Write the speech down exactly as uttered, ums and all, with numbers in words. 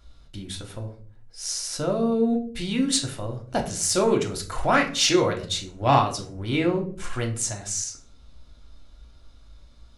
Beautiful. So beautiful that the soldier was quite sure that she was a real princess.